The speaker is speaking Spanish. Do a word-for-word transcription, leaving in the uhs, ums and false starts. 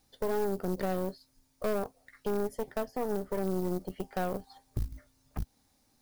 fueron encontrados, o, en ese caso, no fueron identificados.